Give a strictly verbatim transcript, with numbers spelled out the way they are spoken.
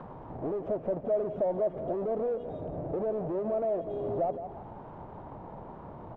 उन्नीस सड़चाश अगस्ट पंद्रह जो मैंने